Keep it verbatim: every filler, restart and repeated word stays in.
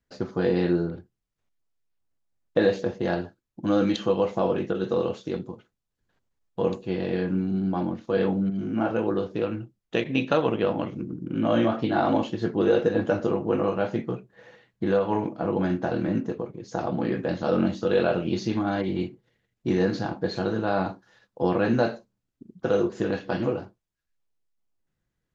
que fue el, el especial, uno de mis juegos favoritos de todos los tiempos, porque, mm, vamos, fue un- una revolución técnica, porque, vamos, no imaginábamos que se pudiera tener tantos buenos gráficos, y luego argumentalmente, porque estaba muy bien pensado, una historia larguísima y, y densa, a pesar de la horrenda traducción española.